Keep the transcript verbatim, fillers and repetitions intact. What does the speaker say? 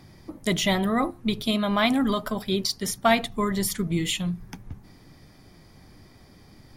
"The General" became a minor local hit despite poor distribution.